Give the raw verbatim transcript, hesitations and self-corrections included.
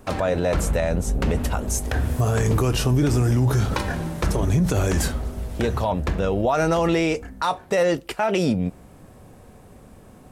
Bei Let's Dance mittanzt. Mein Gott, schon wieder so eine Luke. Ist doch ein Hinterhalt. Hier kommt the one and only Abdel Karim.